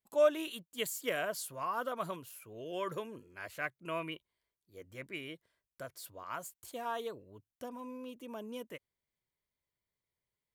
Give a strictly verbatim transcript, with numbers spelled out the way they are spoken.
Broccoli इत्यस्य स्वादमहं सोढुं न शक्नोमि, यद्यपि तत् स्वास्थ्याय उत्तमम् इति मन्यते।